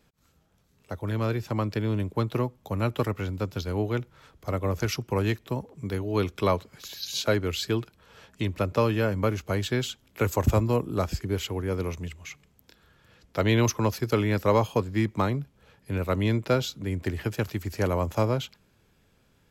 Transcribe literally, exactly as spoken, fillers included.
La Comunidad de Madrid ha mantenido un encuentro con altos representantes de Google para conocer su proyecto de Google Cloud Cyber Shield, implantado ya en varios países, reforzando la ciberseguridad de los mismos. También hemos conocido la línea de trabajo de DeepMind en herramientas de inteligencia artificial avanzadas